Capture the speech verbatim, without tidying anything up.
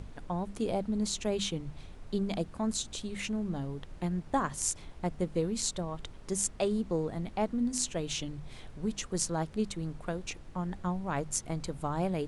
of the administration in a constitutional mode, and thus, at the very start, disable an administration which was likely to encroach on our rights and to violate